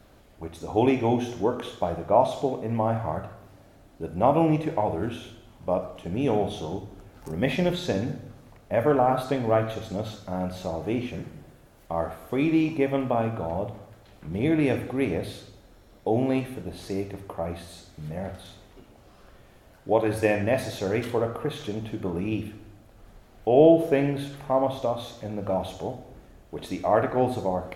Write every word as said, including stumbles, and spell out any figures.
which the Holy Ghost works by the gospel in my heart, that not only to others, but to me also, remission of sin, everlasting righteousness, and salvation are freely given by God, merely of grace, only for the sake of Christ's merits. What is then necessary for a Christian to believe? All things promised us in the gospel, which the articles of our